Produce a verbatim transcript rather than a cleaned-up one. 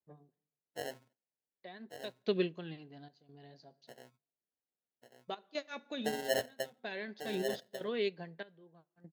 Tenth तक तो बिल्कुल नहीं देना चाहिए मेरे हिसाब से। बाकी आपको यूज़ करना है तो पेरेंट्स का यूज़ करो, एक घंटा, दो घंटा